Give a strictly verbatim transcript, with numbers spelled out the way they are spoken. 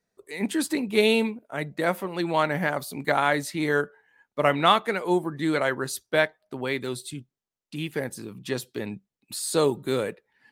interesting game. I definitely want to have some guys here, but I'm not going to overdo it. I respect the way those two defenses have just been so good.